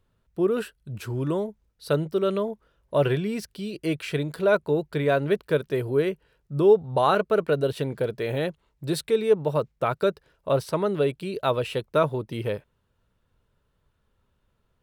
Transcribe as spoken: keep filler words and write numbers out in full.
पुरुष झूलों, संतुलनों और रिलीज़ की एक श्रृंखला को क्रियान्वित करते हुए दो बार पर प्रदर्शन करते हैं, जिसके लिए बहुत ताकत और समन्वय की आवश्यकता होती है।